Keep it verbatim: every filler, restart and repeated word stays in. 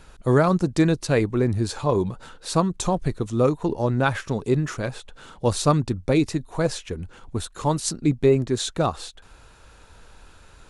Around the dinner table in his home, some topic of local or national interest, or some debated question, was constantly being discussed.